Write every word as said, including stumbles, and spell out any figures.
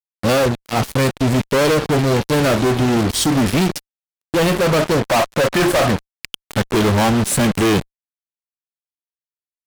né, à frente do Vitória como treinador do sub vinte, e a gente vai bater um papo. Tranquilo, Fabinho? Tranquilo, vamos sempre